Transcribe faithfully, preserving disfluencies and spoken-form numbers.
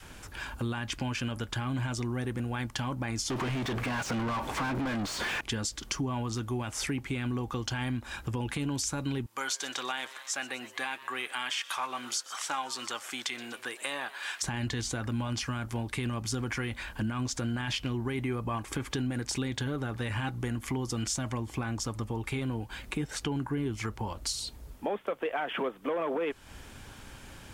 A large portion of the town has already been wiped out by superheated gas and rock fragments. Just two hours ago at three p m local time, the volcano suddenly burst into life, sending dark grey ash columns thousands of feet in the air. Scientists at the Montserrat Volcano Observatory announced on national radio about fifteen minutes later that there had been flows on several flanks of the volcano. Keith Stone Graves reports. Most of the ash was blown away.